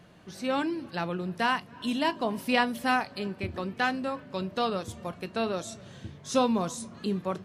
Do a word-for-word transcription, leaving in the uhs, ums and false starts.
La voluntad y la confianza en que contando con todos, porque todos somos importantes,